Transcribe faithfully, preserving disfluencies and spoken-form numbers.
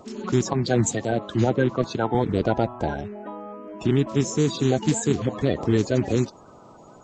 그 성장세가 둔화될 것이라고 내다봤다. 디미트리스 실라키스 협회 부회장 벤